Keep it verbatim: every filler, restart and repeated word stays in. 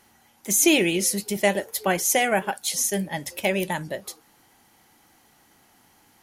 The series was developed by Sarah Hutchison and Kerry Lambert.